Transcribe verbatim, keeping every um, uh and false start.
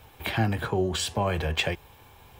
mechanical spider chase.